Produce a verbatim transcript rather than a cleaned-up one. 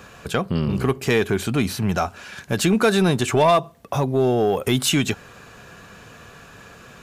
거죠. 음. 그렇게 될 수도 있습니다. 지금까지는 이제 조합하고 에이치유지